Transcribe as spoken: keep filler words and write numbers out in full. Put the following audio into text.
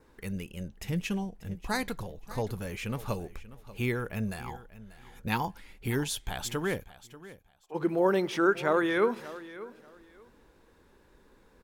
in the intentional and practical cultivation of hope here and now. Now, here's Pastor Rick. Well, good morning, church. How are you?